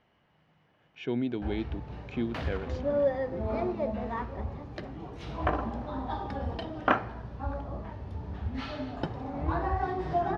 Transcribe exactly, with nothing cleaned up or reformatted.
Show me the way to Kew Terrace.